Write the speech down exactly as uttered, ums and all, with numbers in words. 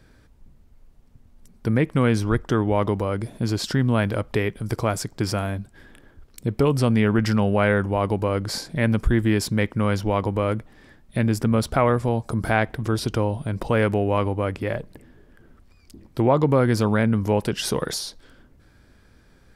The Make Noise Richter Wogglebug is a streamlined update of the classic design. It builds on the original wired Wogglebugs and the previous Make Noise Wogglebug, and is the most powerful, compact, versatile, and playable Wogglebug yet. The Wogglebug is a random voltage source.